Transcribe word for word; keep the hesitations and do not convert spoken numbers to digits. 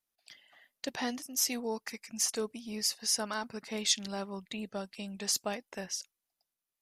Dependency Walker can still be used for some application level debugging despite this.